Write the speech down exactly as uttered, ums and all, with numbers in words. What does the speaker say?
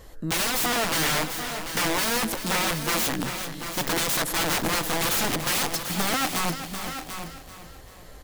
Miles Monroe, The Live Your Vision. You can also find out more information about him and